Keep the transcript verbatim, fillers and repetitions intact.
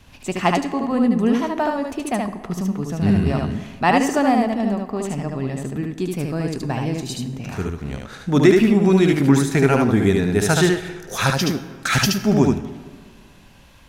이제 가죽 부분은 물 한 방울 튀지 않고 보송보송하고요. 음. 마를 쓰거나 하나 펴놓고 장갑 올려서 물기 제거해주고 말려주시면 돼요. 그렇군요. 뭐 내피 부분을 이렇게 물스택을 하면 되겠는데 사실 가죽, 가죽 부분